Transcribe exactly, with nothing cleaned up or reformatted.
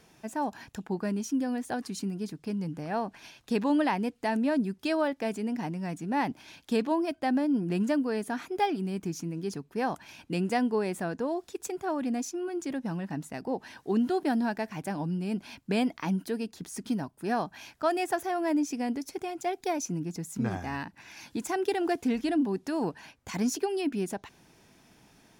그래서 더 보관에 신경을 써주시는 게 좋겠는데요. 개봉을 안 했다면 육 개월까지는 가능하지만 개봉했다면 냉장고에서 한 달 이내에 드시는 게 좋고요. 냉장고에서도 키친타올이나 신문지로 병을 감싸고 온도 변화가 가장 없는 맨 안쪽에 깊숙이 넣고요. 꺼내서 사용하는 시간도 최대한 짧게 하시는 게 좋습니다. 네. 이 참기름과 들기름 모두 다른 식용유에 비해서